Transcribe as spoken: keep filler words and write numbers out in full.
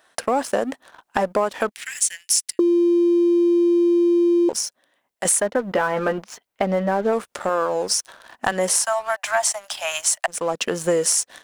betrothed, I bought her presents too. A set of diamonds and another of pearls, and a silver dressing case as large as this,